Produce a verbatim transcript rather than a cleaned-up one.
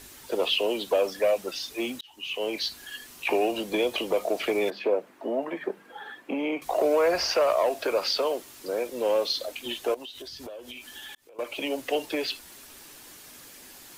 alterações baseadas em discussões que houve dentro da conferência pública, e com essa alteração, né, nós acreditamos que a cidade ela cria um ponto